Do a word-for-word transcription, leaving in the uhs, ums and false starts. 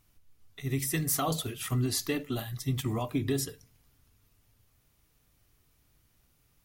It extends southward from the steppe lands into rocky desert.